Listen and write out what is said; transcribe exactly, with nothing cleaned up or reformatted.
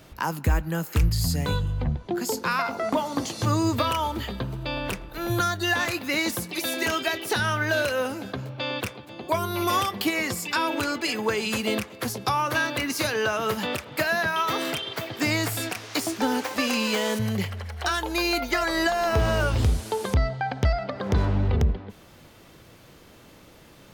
I've got nothing to say, cause I won't move on. Not like this, we still got time, love. One more kiss, I will be waiting, cause all I need is your love. Girl, this is not the end. I need your love.